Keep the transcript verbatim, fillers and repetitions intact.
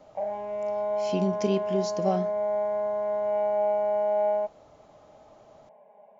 фильм три плюс два